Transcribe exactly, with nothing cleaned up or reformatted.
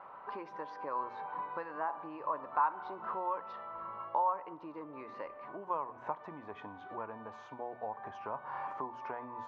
showcase their skills, whether that be on the badminton court or indeed in music. Over thirty musicians were in this small orchestra, full strings,